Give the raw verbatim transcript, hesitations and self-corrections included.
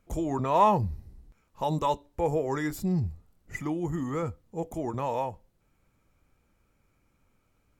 Korna. Han datt på hålisen, slo huet og korna av.